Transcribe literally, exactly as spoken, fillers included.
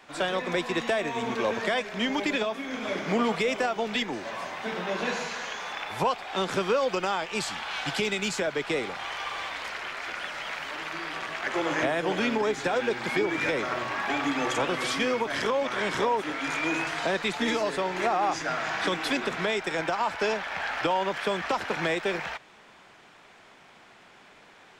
Het zijn ook een beetje de tijden die moet lopen. Kijk, nu moet hij eraf. Mulugeta Wondimu. Wat een geweldenaar is hij. Die Kenenisa Bekele. En Wondimu heeft duidelijk te veel gegeven. Want het verschil wordt groter en groter. En het is nu al zo'n ja, zo'n twintig meter en daarachter dan op zo'n tachtig meter.